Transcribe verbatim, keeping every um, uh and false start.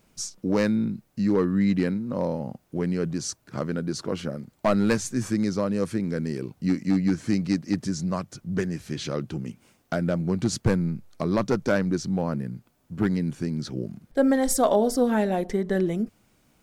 when you are reading or when you're dis- having a discussion, unless the thing is on your fingernail, you, you, you think it, it is not beneficial to me. And I'm going to spend a lot of time this morning bringing things home. The minister also highlighted the link